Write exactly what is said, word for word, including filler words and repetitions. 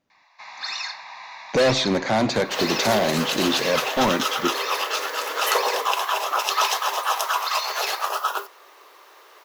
Thus, in the context of the times, it is abhorrent to the